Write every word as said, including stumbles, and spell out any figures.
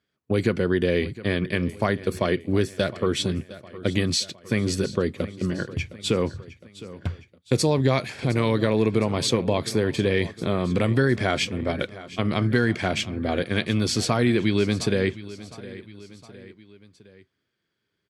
Wake up every day and, and fight the fight with that person against things that break up the marriage. So that's all I've got. I know I got a little bit on my soapbox there today, um, but I'm very passionate about it. I'm, I'm very passionate about it. And in the society that we live in today,